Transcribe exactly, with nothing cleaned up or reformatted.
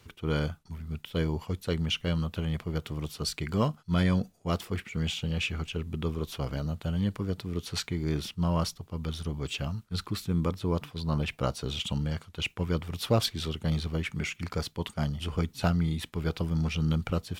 które, mówimy tutaj o uchodźcach, mieszkają na terenie powiatu wrocławskiego, mają łatwość przemieszczenia się chociażby do Wrocławia. Na terenie powiatu wrocławskiego jest mała stopa bezrobocia, w związku z tym bardzo łatwo znaleźć pracę. Zresztą my jako też powiat wrocławski zorganizowaliśmy już kilka spotkań z uchodźcami i z Powiatowym Urzędem Pracy w